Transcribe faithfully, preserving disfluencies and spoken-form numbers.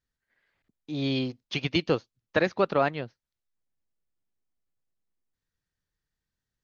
Y chiquititos, tres, cuatro años.